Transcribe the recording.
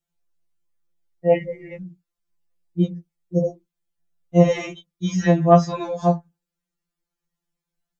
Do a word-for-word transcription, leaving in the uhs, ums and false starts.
で、い、で、以前はその、は、